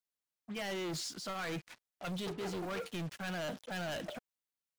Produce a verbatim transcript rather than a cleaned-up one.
Yeah, it is. Sorry, I'm just busy working, trying to, trying to,